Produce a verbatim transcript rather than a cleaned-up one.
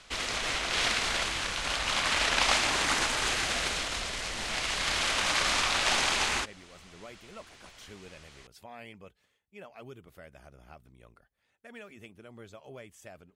Maybe it wasn't the right thing. Look, I got through it and everything was fine, but, you know, I would have preferred to have them younger. Let me know what you think. The number is oh eight seven,